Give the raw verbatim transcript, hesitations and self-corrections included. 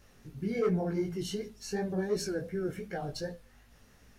Biemolitici sembra essere più efficace